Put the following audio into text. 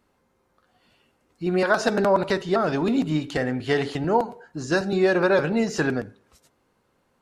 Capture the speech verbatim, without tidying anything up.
Imi ɣas amennuɣ n Katiya d win i d-yekkan mgal kennu sdat n yirebraben inselmen.